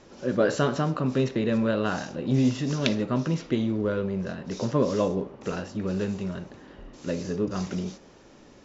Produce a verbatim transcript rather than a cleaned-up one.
but some some companies pay them well lah like you you should know if the companies pay you well means ah they confirm got a lot of work plus you got learn thing one like it's a good company